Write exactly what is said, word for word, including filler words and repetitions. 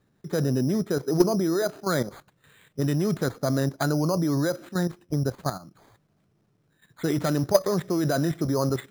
in the New Testament. It will not be referenced in the New Testament, and it will not be referenced in the Psalms. So it's an important story that needs to be understood